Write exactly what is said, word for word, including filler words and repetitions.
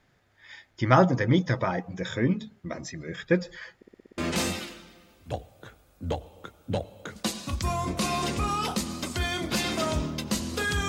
Die meldenden Mitarbeitenden können, wenn sie möchten, Doc, Doc, Doc.